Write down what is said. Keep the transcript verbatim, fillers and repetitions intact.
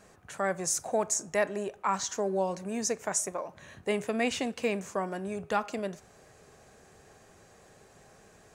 Travis Scott's deadly Astroworld Music Festival. The information came from a new document